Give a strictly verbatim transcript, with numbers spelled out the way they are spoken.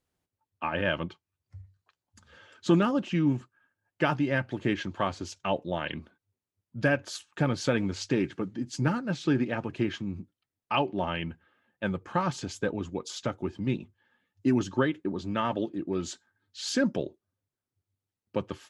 I haven't. So now that you've got the application process outlined, that's kind of setting the stage, but it's not necessarily the application outline and the process that was what stuck with me. It was great. It was novel. It was simple. But the